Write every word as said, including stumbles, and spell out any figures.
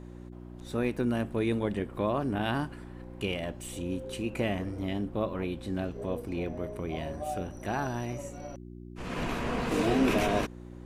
So ito na po yung order ko na K F C chicken. Yan po, original po, flavor po yan. So guys, yan guys.